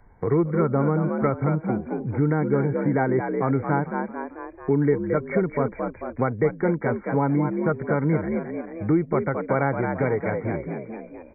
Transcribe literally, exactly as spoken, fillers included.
रुद्र दमन प्रथमको जुनागढ शिलालेख अनुसार उनले दक्षिण पथ वा डेक्कनका स्वामी सतकर्णीलाई दुई पटक पराजित गरेका थिए।